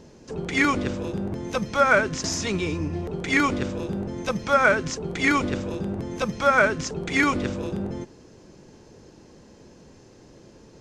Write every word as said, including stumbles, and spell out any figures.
Beautiful. The birds singing. Beautiful. The birds beautiful. The birds beautiful.